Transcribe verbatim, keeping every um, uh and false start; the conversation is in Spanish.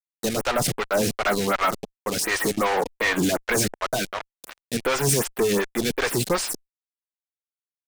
ya no están las facultades para gobernar, por así decirlo, en la empresa como tal, ¿no? Entonces, este, tiene tres hijos,